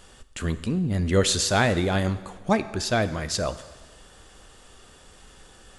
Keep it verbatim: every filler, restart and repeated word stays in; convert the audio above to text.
Drinking and your society, I am quite beside myself.